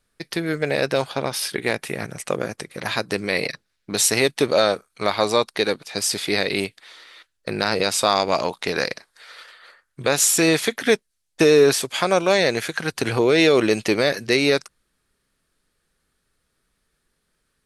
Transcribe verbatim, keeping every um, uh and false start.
بتبقي بني آدم خلاص، رجعتي يعني لطبيعتك إلى حد ما يعني. بس هي بتبقى لحظات كده بتحس فيها إيه، إنها هي صعبة أو كده يعني. بس فكرة، سبحان الله يعني، فكرة الهوية والانتماء ديت